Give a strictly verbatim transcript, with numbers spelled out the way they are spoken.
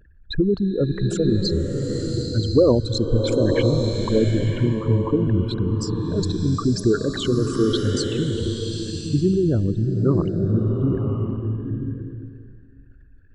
Utility of a consistency, as well to suppress fraction with regard to internal co-equilibrium states as to increase their external force and security, is in reality not an idea.